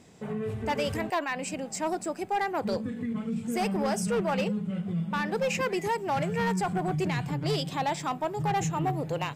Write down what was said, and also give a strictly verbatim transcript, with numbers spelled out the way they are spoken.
তাতে এখানকার মানুষের উৎসাহ চোখে পড়ার মতো। শেখ ওয়াসরুল বলে, পাণ্ডবেশ্বর বিধায়ক নরেন্দ্রনাথ চক্রবর্তী না থাকলে এই খেলা সম্পন্ন করা সম্ভব হতো না।